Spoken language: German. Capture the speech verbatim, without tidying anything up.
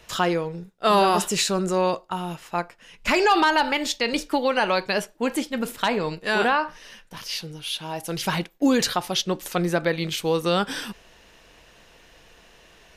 Befreiung. Oh. Da wusste ich schon so, ah, fuck. Kein normaler Mensch, der nicht Corona-Leugner ist, holt sich eine Befreiung, ja. oder? Da dachte ich schon so, scheiße. Und ich war halt ultra verschnupft von dieser Berlin-Chose.